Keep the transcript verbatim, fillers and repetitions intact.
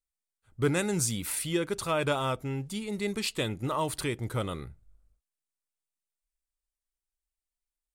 Benennen Sie vier Getreidearten, die in den Beständen auftreten können.